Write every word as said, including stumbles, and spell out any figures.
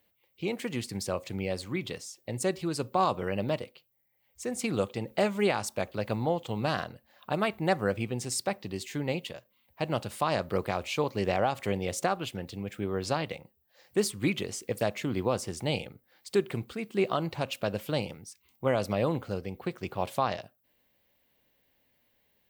He introduced himself to me as Regis and said he was a barber and a medic. Since he looked in every aspect like a mortal man, I might never have even suspected his true nature, had not a fire broke out shortly thereafter in the establishment in which we were residing. This Regis, if that truly was his name, stood completely untouched by the flames, whereas my own clothing quickly caught fire.